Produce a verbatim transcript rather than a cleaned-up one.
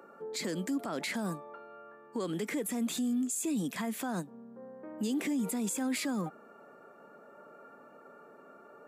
成都宝创，我们的客餐厅现已开放，您可以在销售、